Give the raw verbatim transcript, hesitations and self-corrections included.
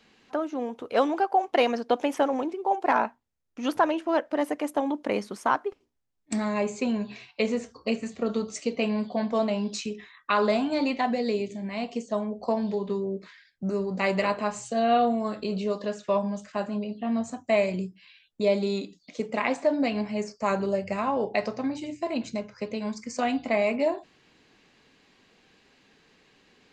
Tô junto. Eu nunca comprei, mas eu tô pensando muito em comprar. Justamente por, por essa questão do preço, sabe? Ai, sim, esses, esses produtos que têm um componente além ali da beleza, né? Que são o combo do, do- da hidratação e de outras formas que fazem bem para nossa pele. E ali que traz também um resultado legal, é totalmente diferente, né? Porque tem uns que só entrega